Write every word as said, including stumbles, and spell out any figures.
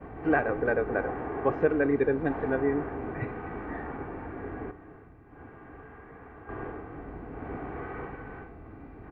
Claro, claro, claro. Coserla literalmente en la piel.